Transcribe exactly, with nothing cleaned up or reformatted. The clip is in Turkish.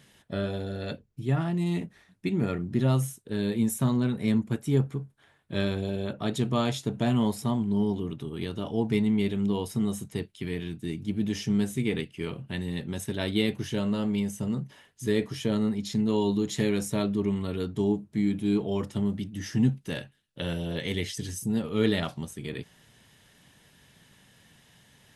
Ee, yani bilmiyorum, biraz e, insanların empati yapıp e, acaba işte ben olsam ne olurdu ya da o benim yerimde olsa nasıl tepki verirdi gibi düşünmesi gerekiyor. Hani mesela Y kuşağından bir insanın Z kuşağının içinde olduğu çevresel durumları, doğup büyüdüğü ortamı bir düşünüp de e, eleştirisini öyle yapması gerekiyor.